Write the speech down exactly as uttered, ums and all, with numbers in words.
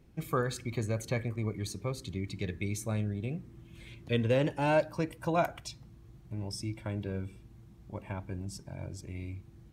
first because that's technically what you're supposed to do to get a baseline reading. And then uh, click collect. And we'll see kind of what happens as a